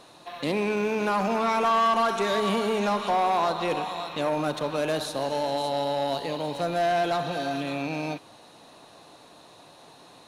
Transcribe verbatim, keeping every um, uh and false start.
إنه على رجعه لقادر يوم تبلى السرائر فما له من